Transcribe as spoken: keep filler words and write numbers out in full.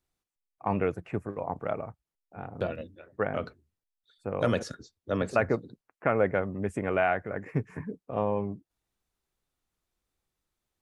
under the Kubeflow umbrella um, got it, got it. brand. Okay. So that makes sense. That makes like sense. A, kind of like a missing a leg. Like, um,